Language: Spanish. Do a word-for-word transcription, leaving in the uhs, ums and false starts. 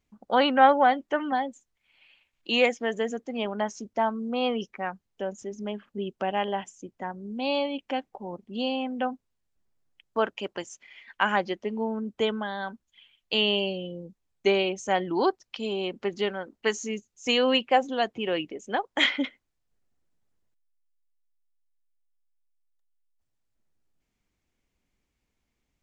hoy no aguanto más. Y después de eso tenía una cita médica. Entonces me fui para la cita médica corriendo, porque pues, ajá, yo tengo un tema eh, de salud que pues yo no, pues si, si ubicas la tiroides, ¿no?